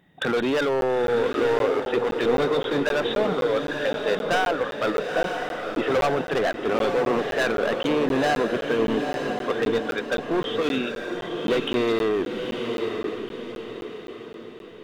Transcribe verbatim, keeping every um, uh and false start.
Contraloría lo, lo, se continúe con su indagación, los antecedentes están, los respaldos están, y se lo vamos a entregar, pero no me puedo pronunciar aquí ni nada porque este es un procedimiento que está en curso y, y hay que